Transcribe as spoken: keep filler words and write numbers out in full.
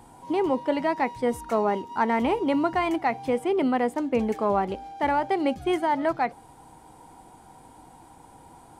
ముక్కలుగా కట్ చేసుకోవాలి. అలానే నిమ్మకాయని కట్ చేసి నిమ్మరసం పిండుకోవాలి. తర్వాత మిక్సీ జార్లో కట్